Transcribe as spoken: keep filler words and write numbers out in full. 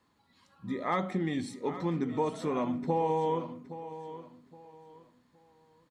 The alchemist opened the bottle and poured